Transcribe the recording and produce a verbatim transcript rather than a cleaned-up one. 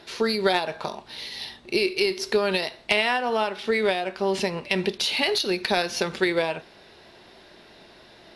free radical. It's going to add a lot of free radicals and, and potentially cause some free radicals.